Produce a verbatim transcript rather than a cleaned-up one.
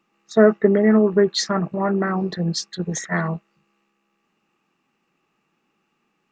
serve the mineral-rich San Juan Mountains to the south.